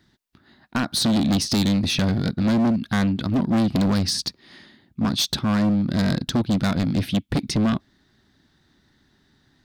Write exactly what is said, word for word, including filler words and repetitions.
absolutely stealing the show at the moment, and I'm not really going to waste much time uh, talking about him. If you picked him up